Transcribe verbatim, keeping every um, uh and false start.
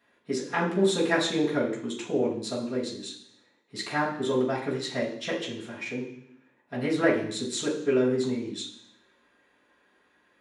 His ample Circassian coat was torn in some places, his cap was on the back of his head Chechen fashion, and his leggings had slipped below his knees.